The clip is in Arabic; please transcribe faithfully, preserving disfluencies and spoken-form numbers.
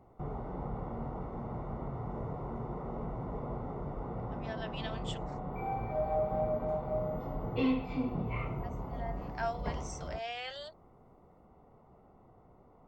طب يلا بينا ونشوف. مثلا اول سؤال